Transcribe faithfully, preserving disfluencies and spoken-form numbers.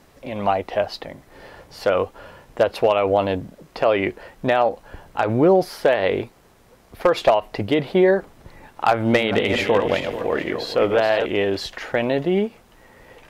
in my testing. So that's what I wanted to tell you. Now, I will say, first off, to get here, I've made a short link for you. So that is Trinity